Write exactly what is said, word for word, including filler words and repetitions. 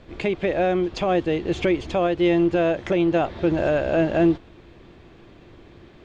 Keep it um, tidy, the streets tidy and uh, cleaned up, and, uh, and